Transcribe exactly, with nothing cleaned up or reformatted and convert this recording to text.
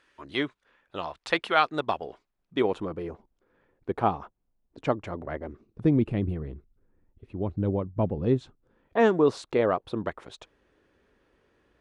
on you, and I'll take you out in the bubble. The automobile. The car. The chug-chug wagon. The thing we came here in. If you want to know what bubble is. And we'll scare up some breakfast.